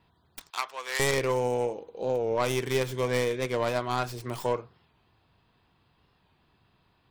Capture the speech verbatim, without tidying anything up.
a poder o, o hay riesgo de, de que vaya más, es mejor